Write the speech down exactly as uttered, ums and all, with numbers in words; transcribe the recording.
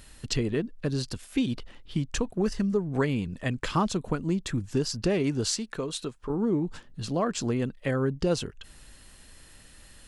At his defeat, he took with him the rain, and consequently to this day the seacoast of Peru is largely an arid desert.